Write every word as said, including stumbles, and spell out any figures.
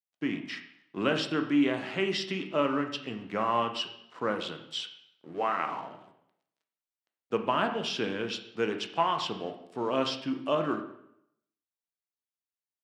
speech, lest there be a hasty utterance in God's presence. Wow. The Bible says that it's possible for us to utter